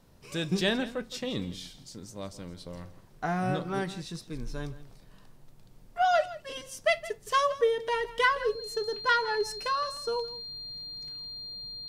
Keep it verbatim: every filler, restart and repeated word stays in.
Did Jennifer change since the last time we saw her? Uh, no, no, she's just been the same. Right, the inspector told me about going to the Barrows Castle.